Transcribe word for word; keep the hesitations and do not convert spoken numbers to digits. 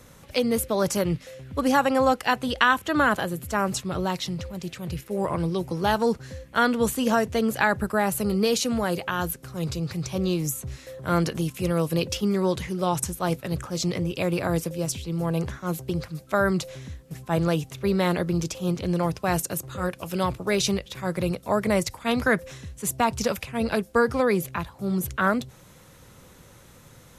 In this bulletin, we'll be having a look at the aftermath as it stands from election twenty twenty-four on a local level, and we'll see how things are progressing nationwide as counting continues. And the funeral of an eighteen-year-old who lost his life in a collision in the early hours of yesterday morning has been confirmed. And finally, three men are being detained in the northwest as part of an operation targeting an organised crime group suspected of carrying out burglaries at homes and